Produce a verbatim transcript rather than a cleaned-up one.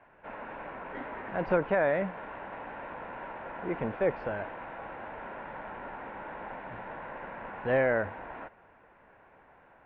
That's okay. You can fix that. There.